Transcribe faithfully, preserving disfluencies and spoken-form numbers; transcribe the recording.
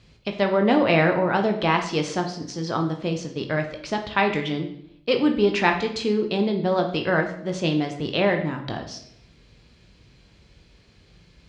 If there were no air or other gaseous substances on the face of the Earth except hydrogen, it would be attracted to and envelop the Earth the same as the air now does.